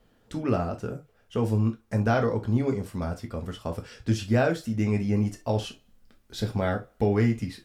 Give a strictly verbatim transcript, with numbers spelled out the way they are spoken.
toelaten. Zoveel, en daardoor ook nieuwe informatie kan verschaffen. Dus juist die dingen die je niet als, zeg maar, poëtisch